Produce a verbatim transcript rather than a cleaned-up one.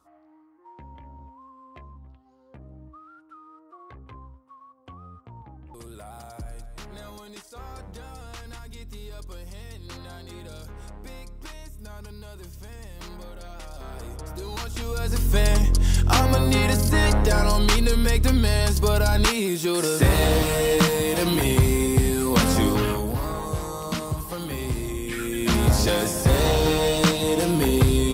Like, now when it's all done, I get the upper hand. I need a big piece, not another fan, but I still want you as a fan. I'ma need to sit down, don't mean to make demands, but I need you to say to me what you want from me. Just say